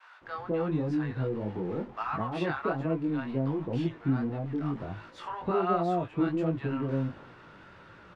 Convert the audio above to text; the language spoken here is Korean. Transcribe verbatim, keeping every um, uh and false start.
가까운 연인사이라도 말없이 안아주는 기간이 너무 길면 안 됩니다. 서로가 소중한 존재는